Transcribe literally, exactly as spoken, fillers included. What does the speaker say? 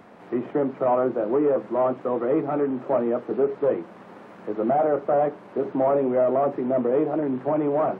these shrimp trawlers that we have launched over eight hundred twenty up to this date. As a matter of fact, this morning we are launching number eight hundred twenty-one.